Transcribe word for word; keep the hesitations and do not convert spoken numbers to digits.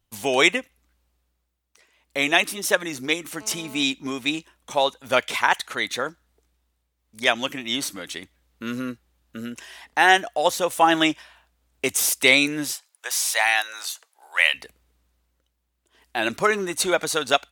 Void, a nineteen seventies made-for-T V movie called The Cat Creature. Yeah, I'm looking at you, Smoochie. Mm-hmm. Mm-hmm. And also, finally, It Stains the Sands Red. And I'm putting the two episodes up